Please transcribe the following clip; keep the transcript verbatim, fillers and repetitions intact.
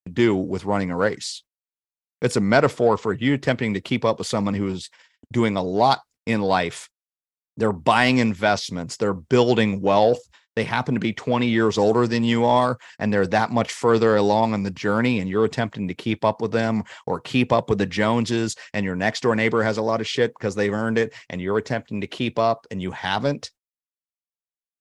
to do with running a race. It's a metaphor for you attempting to keep up with someone who is doing a lot in life. They're buying investments. They're building wealth. They happen to be twenty years older than you are, and they're that much further along on the journey, and you're attempting to keep up with them or keep up with the Joneses, and your next door neighbor has a lot of shit because they've earned it, and you're attempting to keep up and you haven't.